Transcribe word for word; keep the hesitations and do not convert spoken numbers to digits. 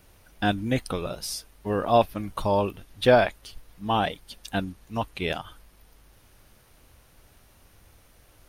and Nicholas were often called Jack, Mike, and Nokia.